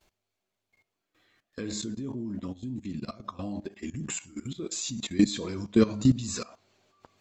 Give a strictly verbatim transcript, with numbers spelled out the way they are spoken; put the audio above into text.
Elle se déroule dans une villa grande et luxueuse située sur les hauteurs d'Ibiza.